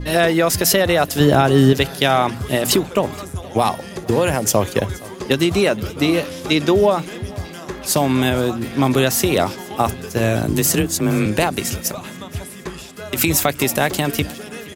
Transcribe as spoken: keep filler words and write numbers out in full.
Eh, jag ska säga det att vi är i vecka eh, fjorton. Wow, då har det hänt saker. Ja, det är det. Det, det är då som eh, man börjar se att eh, det ser ut som en bebis liksom. Det finns faktiskt, där kan jag tippa